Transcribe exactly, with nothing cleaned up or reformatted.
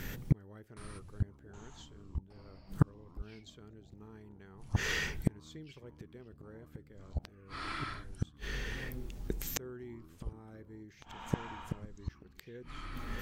My wife and I are grandparents, and uh, our little grandson is nine now. And it seems like the demographic out there is thirty-five-ish to forty-five-ish with kids.